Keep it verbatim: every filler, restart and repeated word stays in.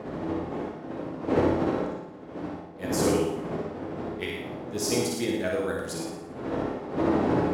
And so it, this seems to be another representation.